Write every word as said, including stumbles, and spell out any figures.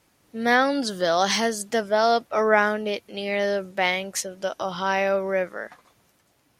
Moundsville has developed around it near the banks of the Ohio River.